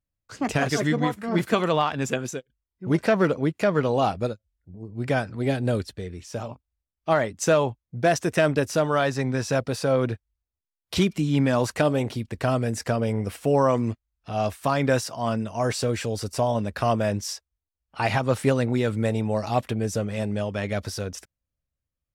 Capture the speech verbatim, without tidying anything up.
Because we, we've, we've covered a lot in this episode. We covered, we covered a lot, but we got, we got notes, baby. So, all right. So best attempt at summarizing this episode. Keep the emails coming, keep the comments coming, the forum, uh, find us on our socials. It's all in the comments. I have a feeling we have many more optimism and mailbag episodes